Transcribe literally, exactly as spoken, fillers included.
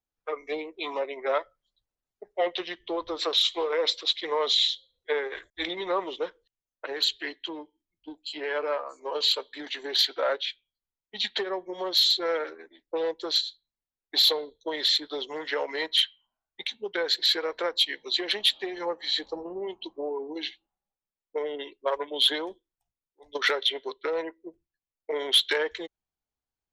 também em Maringá, por conta de todas as florestas que nós é, eliminamos, né, a respeito do que era a nossa biodiversidade, e de ter algumas é, plantas que são conhecidas mundialmente e que pudessem ser atrativas. E a gente teve uma visita muito boa hoje, com, lá no museu, no Jardim Botânico, com os técnicos,